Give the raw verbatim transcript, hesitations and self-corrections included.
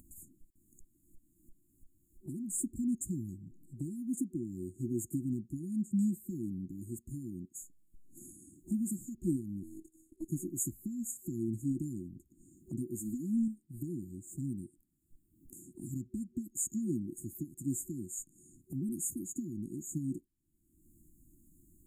Once upon a time, there was a boy who was given a brand new phone by his parents. He was a happy young lad because it was the first phone he had owned, and it was very, very shiny. It had a big black screen which reflected his face, and when it switched on, it showed